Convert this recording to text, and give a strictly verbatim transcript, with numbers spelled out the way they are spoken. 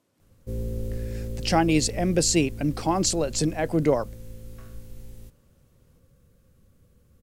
The Chinese embassy and consulates in Ecuador